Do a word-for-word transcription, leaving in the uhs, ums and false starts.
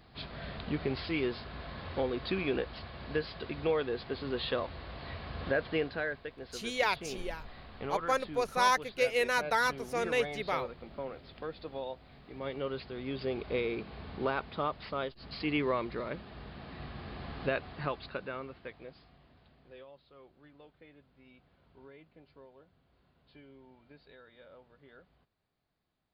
you can see is only two units. This, ignore this, this is a shell. That's the entire thickness of this machine. In order to accomplish that, they had to rearrange some of the components. First of all, you might notice they're using a laptop-sized C D ROM drive. That helps cut down the thickness. They also relocated the RAID controller to this area over here.